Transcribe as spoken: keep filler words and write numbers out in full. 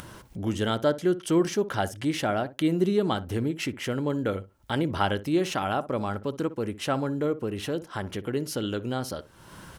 गुजरातांतल्यो चडश्यो खाजगी शाळा केंद्रीय माध्यमीक शिक्षण मंडळ आनी भारतीय शाळा प्रमाणपत्र परीक्षा मंडळ परिशद हांचेकडेन संलग्न आसात.